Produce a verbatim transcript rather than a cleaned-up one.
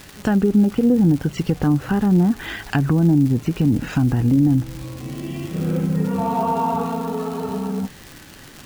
Tambirina kely aloha izany ataontsika tamin'ny farany alohana amizatsika ny fandalinana.